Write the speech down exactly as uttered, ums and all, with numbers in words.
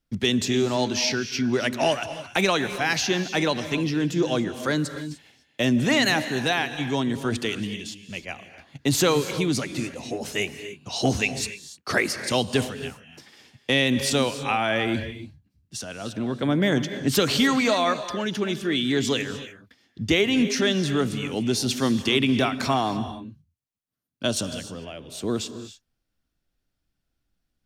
been to and all the shirts you wear, like all that. I get all your fashion. I get all the things you're into, all your friends. And then after that, you go on your first date and then you just make out. And so he was like, dude, the whole thing, the whole thing's crazy. It's all different now. And so I decided I was going to work on my marriage. And so here we are, twenty twenty-three, years later. Dating trends revealed. This is from dating dot com. That sounds like a reliable source.